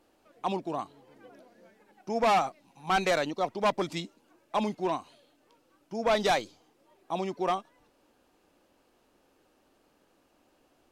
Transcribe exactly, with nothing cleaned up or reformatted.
amul courant Touba Mandera ñu koy wax Touba Pël fii amuñ courant Touba Ndiaye amuñu courant